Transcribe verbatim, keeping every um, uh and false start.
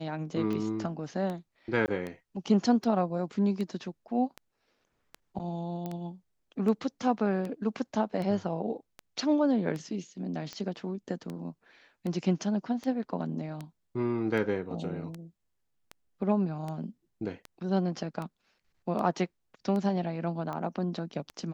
양재 음, 비슷한 곳을. 네네. 뭐 괜찮더라고요. 분위기도 좋고 어 루프탑을 루프탑에 네. 해서 창문을 열 수 있으면 날씨가 좋을 때도 왠지 괜찮은 컨셉일 것 같네요. 음, 네네, 맞아요. 어 그러면 네. 우선은 제가 뭐 아직 부동산이랑 이런 건 알아본 적이 없지만